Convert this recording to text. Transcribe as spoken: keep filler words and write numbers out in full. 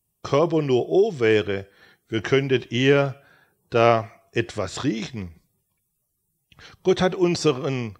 Körper nur Ohr wäre, wir könntet eher da etwas riechen. Gott hat unseren